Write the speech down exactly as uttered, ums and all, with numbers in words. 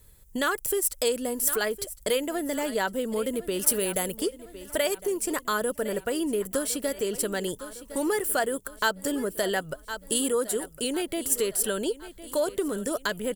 Northwest airlines flight రెండువందల యాభై మూడుని పేల్చివేయడానికి ప్రయత్నించిన ఆరోపణలపై నిర్దోషిగా తేల్చమని ఉమర్ ఫరూక్ అబ్దుల్ముతల్లబ్ ఈ రోజు యునైటెడ్ స్టేట్స్లోని కోర్టు ముందు అభ్యర్థించారు.